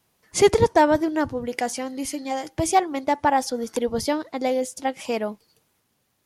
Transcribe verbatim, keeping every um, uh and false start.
Se trataba de una publicación diseñada especialmente para su distribución en el extranjero.